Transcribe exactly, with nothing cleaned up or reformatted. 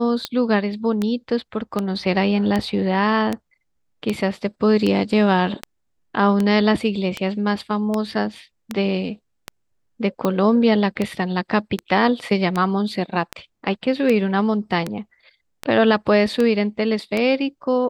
lugares bonitos por conocer ahí en la ciudad. Quizás te podría llevar a una de las iglesias más famosas de, de Colombia, la que está en la capital, se llama Monserrate. Hay que subir una montaña, pero la puedes subir en telesférico